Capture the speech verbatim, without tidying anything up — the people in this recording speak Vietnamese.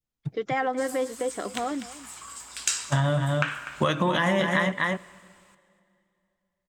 Tụi tao là người về về sớm hơn. À, vậy cô ai ai ai